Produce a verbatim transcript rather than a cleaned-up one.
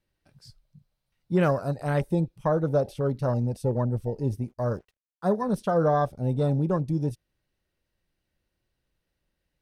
You know, and, and I think part of that storytelling that's so wonderful is the art. I want to start off, and again, we don't do this